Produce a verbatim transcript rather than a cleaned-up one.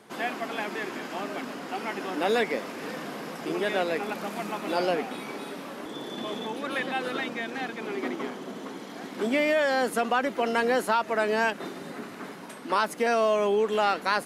செயல்பாடுலாம் எப்படி இருக்கு கவர்மெண்ட் தமிழ்நாடு நல்லா இருக்கு இங்க நல்லா இருக்கு நல்லா இருக்கு உங்க ஊர்ல இல்லாததெல்லாம் இங்க என்ன இருக்குன்னு நினைக்கிறீங்க இங்கே சம்பாடி பண்ணாங்க சாப்பிடாங்க மாஸ்க்கே ஊரில் காசு